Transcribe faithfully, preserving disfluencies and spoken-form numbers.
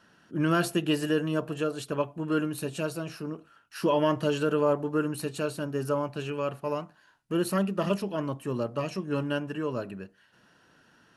Üniversite gezilerini yapacağız. İşte bak bu bölümü seçersen şunu şu avantajları var. Bu bölümü seçersen dezavantajı var falan. Böyle sanki daha çok anlatıyorlar, daha çok yönlendiriyorlar gibi.